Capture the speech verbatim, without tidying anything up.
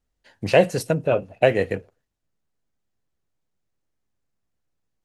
مش عايز تستمتع بحاجه كده.